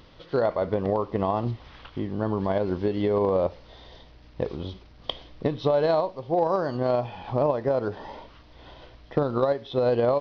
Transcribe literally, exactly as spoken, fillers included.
Strap I've been working on. You remember my other video, uh, it was inside out before, and uh, well, I got her turned right side out.